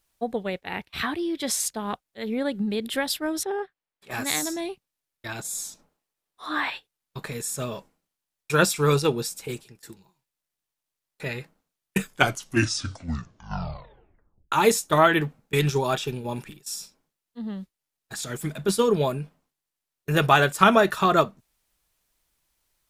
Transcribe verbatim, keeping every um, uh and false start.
all the way back. How do you just stop? You're like mid Dressrosa yes. in the anime? Yes. Why? Okay, so Dressrosa was taking too long. Okay? That's basically... I started binge-watching One Piece. Mm-hmm. I started from episode one, and then by the time I caught up